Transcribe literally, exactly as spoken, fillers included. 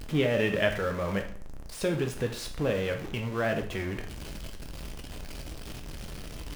He added after a moment, "So does the display of ingratitude."